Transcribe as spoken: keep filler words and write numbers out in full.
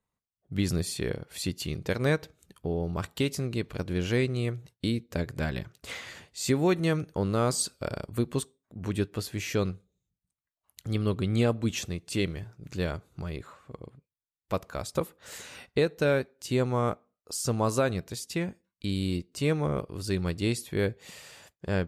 бизнесе в сети интернет, о маркетинге, продвижении и так далее. Сегодня у нас выпуск будет посвящен немного необычной теме для моих подкастов. Это тема самозанятости и тема взаимодействия